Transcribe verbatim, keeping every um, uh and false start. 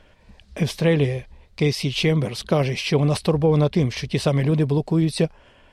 Австралія Кейсі Чемберс каже, що вона стурбована тим, що ті самі люди блокуються